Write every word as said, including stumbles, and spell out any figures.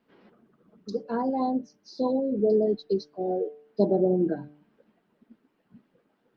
The island's sole village is called Tabaronga.